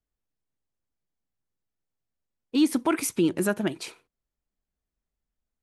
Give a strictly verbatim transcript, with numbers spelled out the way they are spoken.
Isso, porco-espinho, exatamente.